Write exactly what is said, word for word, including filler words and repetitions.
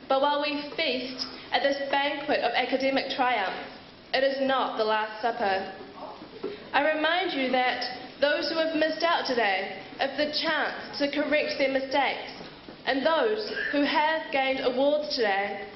But while we feast at this banquet of academic triumph, it is not the Last Supper. I remind you that those who have missed out today have the chance to correct their mistakes, and those who have gained awards today